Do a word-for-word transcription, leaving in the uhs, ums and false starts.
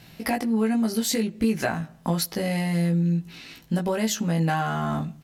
Κάτι που μπορεί να μας δώσει ελπίδα, ώστε να μπορέσουμε να